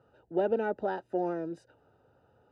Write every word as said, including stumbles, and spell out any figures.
webinar platforms,